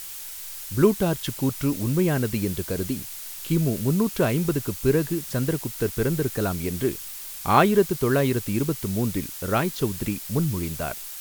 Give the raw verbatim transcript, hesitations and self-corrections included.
Plutarch கூற்று உண்மையானது என்று கருதி, கிமு முன்னூற்று ஐம்பதுக்குப் பிறகு சந்திரகுப்தர் பிறந்திருக்கலாம் என்று ஆயிரத்து தொள்ளாயிரத்து இருபத்து மூன்றில் ராய்சௌத்ரி முன்மொழிந்தார்.